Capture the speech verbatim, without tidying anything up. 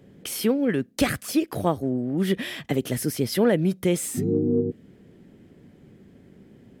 le quartier Croix-Rouge avec l'association La Mutesse.